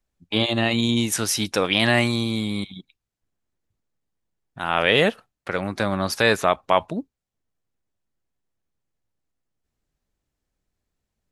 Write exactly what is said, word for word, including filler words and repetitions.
Bien ahí, Sosito, bien ahí. A ver, pregúntenme ustedes a Papu.